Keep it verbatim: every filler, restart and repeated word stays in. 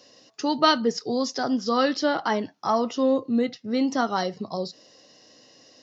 Oktober bis Ostern sollte ein Auto mit Winterreifen aus